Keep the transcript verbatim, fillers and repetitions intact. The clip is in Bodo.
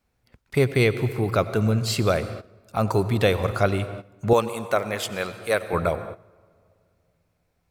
फे-फे फुफु गाबदोंमोन सिबाय आंखौ बिदाय हरखालि बन इन्टारनेशनेल एयारपर्टआव।